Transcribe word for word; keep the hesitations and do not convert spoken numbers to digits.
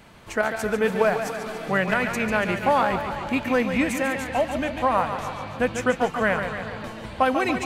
Tracks of the Midwest, where in nineteen ninety-five he claimed U S A C's ultimate prize, the Triple Crown. By winning